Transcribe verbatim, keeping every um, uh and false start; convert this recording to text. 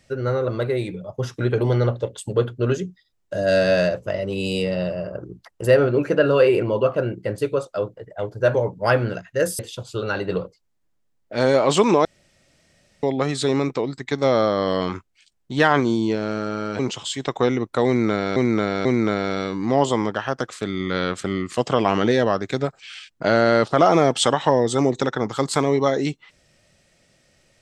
ان انا لما اجي اخش كليه علوم ان انا اختار قسم بايو تكنولوجي. آه فيعني آه زي ما بنقول كده اللي هو ايه الموضوع كان كان سيكونس او او تتابع معين من الاحداث الشخص اللي انا عليه دلوقتي. آه، اظن أيضاً والله زي ما انت قلت كده. يعني آه، إن شخصيتك وهي اللي بتكون آه، بتكون آه، بتكون، آه، معظم نجاحاتك في ال- في الفترة العملية بعد كده. آه، فلا انا بصراحة زي ما قلت لك انا دخلت ثانوي بقى ايه